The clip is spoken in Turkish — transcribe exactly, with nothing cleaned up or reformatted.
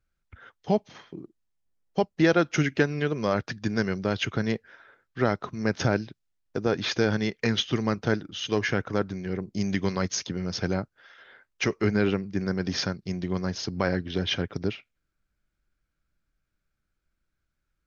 Pop, pop bir ara çocukken dinliyordum da artık dinlemiyorum. Daha çok hani rock, metal ya da işte hani enstrümantal slow şarkılar dinliyorum. Indigo Nights gibi mesela. Çok öneririm dinlemediysen Indigo Nights'ı baya güzel şarkıdır.